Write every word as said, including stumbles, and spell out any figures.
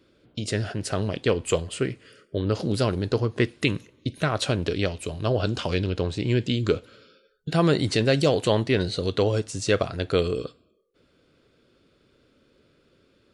以前很常买药妆，所以我们的护照里面都会被订一大串的药妆，然后我很讨厌那个东西，因为第一个他们以前在药妆店的时候都会直接把那个